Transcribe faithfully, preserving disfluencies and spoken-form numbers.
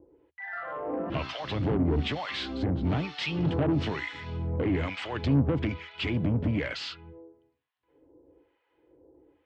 The Portland radio choice since nineteen twenty-three. A M fourteen fifty K B P S.